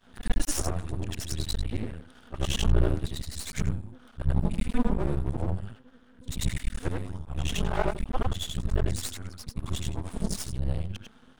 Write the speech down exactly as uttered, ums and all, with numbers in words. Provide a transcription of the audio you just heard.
I decided we'll just listen here. I shall know that it is true, and I will give you a word of honour. But if you fail, I shall have you punished with an extra because you were falsely named.